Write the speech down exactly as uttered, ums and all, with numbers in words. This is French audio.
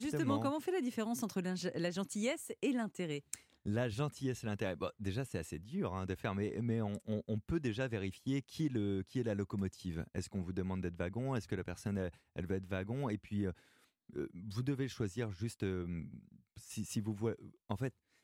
Justement, comment on fait la différence entre la, la gentillesse et l'intérêt ? La gentillesse et l'intérêt. Bon, déjà, c'est assez dur hein, de faire, mais, mais on, on, on peut déjà vérifier qui, le, qui est la locomotive. Est-ce qu'on vous demande d'être wagon ? Est-ce que la personne, elle, elle veut être wagon ? Et puis, euh, vous devez choisir juste... Euh, si, si vous voulez... En fait,